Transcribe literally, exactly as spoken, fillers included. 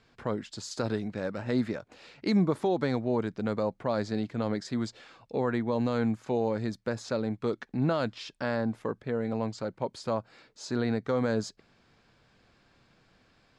approach to studying their behaviour. Even before being awarded the Nobel Prize in Economics, he was already well known for his best-selling book Nudge and for appearing alongside pop star Selena Gomez